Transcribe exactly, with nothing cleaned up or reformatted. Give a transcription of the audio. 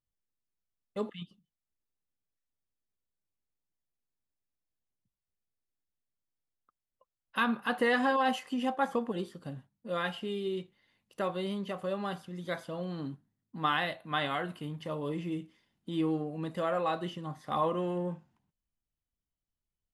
Eu penso. A, a Terra eu acho que já passou por isso, cara. Eu acho que, que talvez a gente já foi uma civilização mai, maior do que a gente é hoje. E o, o meteoro lá do dinossauro.